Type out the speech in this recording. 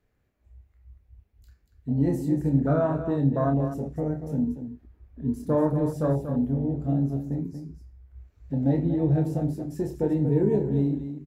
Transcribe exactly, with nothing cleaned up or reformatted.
And yes, you can go out there and buy lots of products and, and starve yourself and do all kinds of things. And maybe you'll have some success, but invariably